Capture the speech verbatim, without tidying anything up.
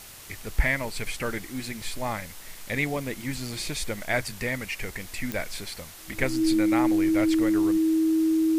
The panels have started oozing slime. Anyone that uses a system adds a damage token to that system. Because it's an anomaly, that's going to rem